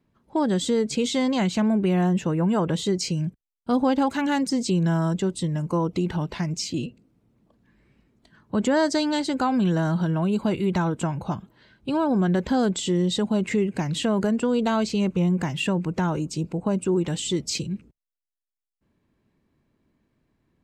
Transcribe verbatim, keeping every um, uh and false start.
或者是其实你很羡慕别人所拥有的事情，而回头看看自己呢，就只能够低头叹气。我觉得这应该是高敏人很容易会遇到的状况，因为我们的特质是会去感受跟注意到一些别人感受不到以及不会注意的事情。